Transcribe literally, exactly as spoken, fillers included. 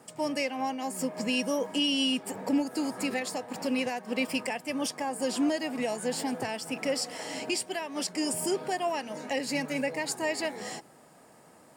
Responderam ao nosso pedido e, como tu tiveste a oportunidade de verificar, temos casas maravilhosas, fantásticas, e esperamos que, se para o ano a gente ainda cá esteja,